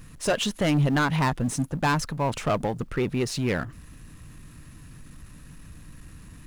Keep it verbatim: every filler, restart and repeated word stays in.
Such a thing had not happened since the basketball trouble the previous year.